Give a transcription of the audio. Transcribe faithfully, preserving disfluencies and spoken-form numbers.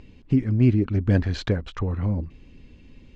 He immediately bent his steps toward home.